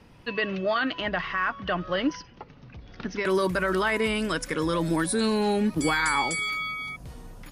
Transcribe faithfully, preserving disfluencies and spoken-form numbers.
It's been one and a half dumplings. Let's get a little better lighting. Let's get a little more zoom. Wow.